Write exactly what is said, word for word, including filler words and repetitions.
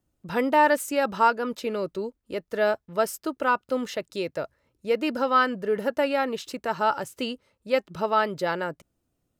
भण्डारस्य भागं चिनोतु यत्र वस्तु प्राप्तुं शक्येत, यदि भवान् दृढतया निश्चितः अस्ति यत् भवान् जानाति।